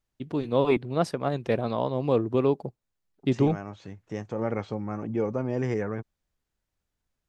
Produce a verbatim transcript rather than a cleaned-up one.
Y pues no, y una semana entera, no, no, me vuelvo loco. ¿Y Sí, tú? mano, sí, tienes toda la razón, mano. Yo también elegiría lo mismo.